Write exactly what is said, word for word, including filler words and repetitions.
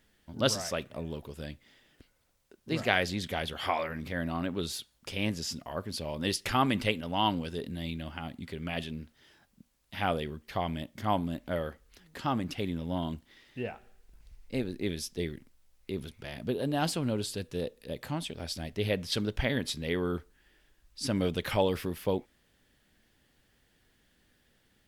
unless right. it's like a local thing. These right. guys, these guys are hollering and carrying on. It was Kansas and Arkansas, and they just commentating along with it. And then, you know how you could imagine how they were comment comment or commentating along. Yeah, it was it was they were it was bad. But and I also noticed that the at concert last night they had some of the parents, and they were some of the colorful folk.